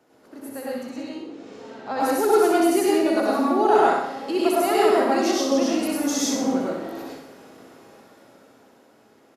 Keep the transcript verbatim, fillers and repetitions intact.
Представителей, использование всех методов отбора и постоянную поддержку уже действующей группы.